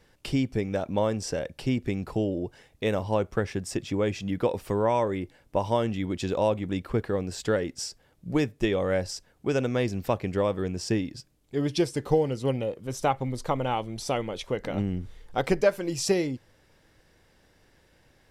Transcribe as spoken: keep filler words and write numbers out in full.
keeping that mindset, keeping cool in a high-pressured situation. You've got a Ferrari behind you, which is arguably quicker on the straights, with D R S, with an amazing fucking driver in the seats. It was just the corners, wasn't it? Verstappen was coming out of them so much quicker. Mm. I could definitely see